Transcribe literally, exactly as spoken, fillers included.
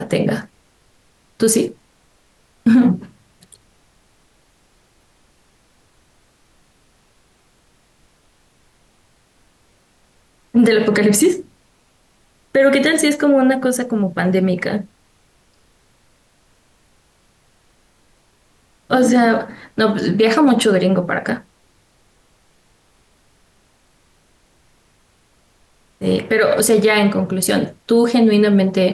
tenga. ¿Tú sí? ¿Del apocalipsis? Pero ¿qué tal si es como una cosa como pandémica? O sea, no, pues viaja mucho gringo para acá. Eh, pero, o sea, ya en conclusión, ¿tú genuinamente